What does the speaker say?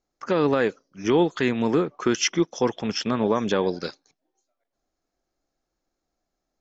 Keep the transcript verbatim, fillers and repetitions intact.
ылайык жол кыймылы көчкү коркунучунан улам жабылды.